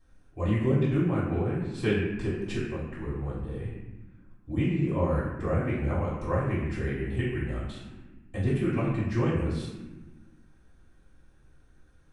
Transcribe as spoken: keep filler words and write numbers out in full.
"What are you going to do, my boy?" said Tip Chipmunk to him one day. "We are driving now a thriving trade in hickory nuts, and if you would like to join us,